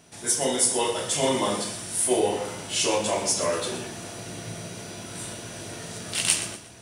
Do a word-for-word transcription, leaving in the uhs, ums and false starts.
This poem is called Atonement for Sean Thomas Doherty.